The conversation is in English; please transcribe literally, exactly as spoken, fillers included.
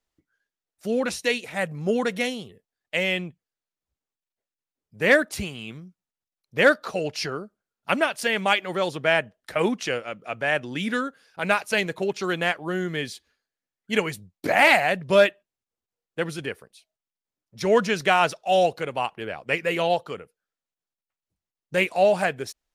Florida State had more to gain. And their team, their culture, I'm not saying Mike Norvell's a bad coach, a, a, a bad leader. I'm not saying the culture in that room is, you know, is bad, but there was a difference. Georgia's guys all could have opted out. They they all could have. They all had this.